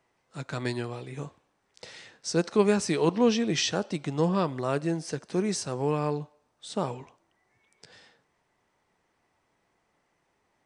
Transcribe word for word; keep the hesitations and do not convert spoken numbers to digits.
a kameňovali ho. Svedkovia si odložili šaty k nohám mládenca, ktorý sa volal Saul.